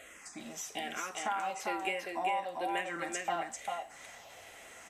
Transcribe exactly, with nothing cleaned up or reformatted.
And I'll try, and I'll try to get, to get all of the measurements, measurements up. up.